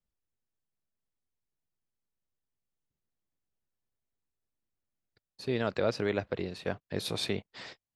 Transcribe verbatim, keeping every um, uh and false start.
Sí, no, te va a servir la experiencia, eso sí.